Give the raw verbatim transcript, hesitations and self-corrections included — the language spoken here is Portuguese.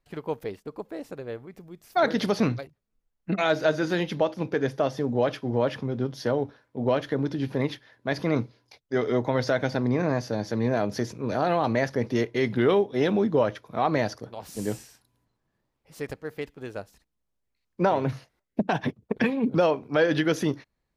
que não compensa. Não compensa, né, velho? Muito, muito... Ah, que tipo assim... Mas... Às, às vezes a gente bota no pedestal, assim, o gótico, o gótico, meu Deus do céu, o gótico é muito diferente, mas que nem... Eu, eu conversava com essa menina, né, essa, essa menina, não sei se... Ela é uma mescla entre e-girl, emo e gótico. É uma mescla, Nossa. Entendeu? Receita perfeita pro desastre. Não, né? Não, mas eu digo assim...